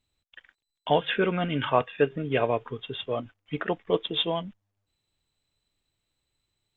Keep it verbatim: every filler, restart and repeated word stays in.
Ausführungen in Hardware sind Java-Prozessoren, Mikroprozessoren